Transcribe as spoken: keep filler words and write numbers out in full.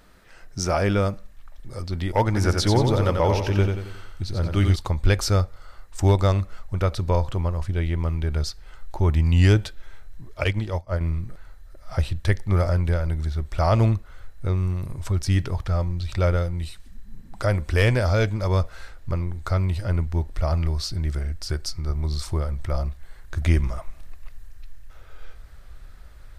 Seile. Also die Organisation so einer Baustelle ist ein durchaus komplexer Vorgang und dazu brauchte man auch wieder jemanden, der das koordiniert. Eigentlich auch einen Architekten oder einen, der eine gewisse Planung ähm, vollzieht. Auch da haben sich leider nicht keine Pläne erhalten, aber man kann nicht eine Burg planlos in die Welt setzen. Da muss es vorher einen Plan gegeben haben.